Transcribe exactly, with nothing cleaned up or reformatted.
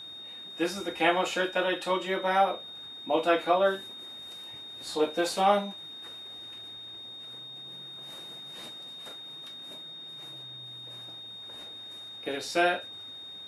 This is the camo shirt that I told you about, multicolored. Slip this on. Get it set.